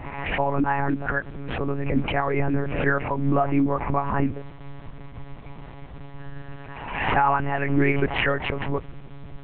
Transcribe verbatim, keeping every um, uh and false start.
fallen iron curtains so that they can carry on their fearful bloody work behind them. Stalin had agreed with Churchill's